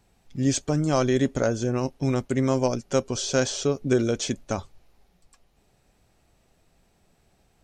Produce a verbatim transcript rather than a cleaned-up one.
Gli spagnoli ripresero una prima volta possesso della città.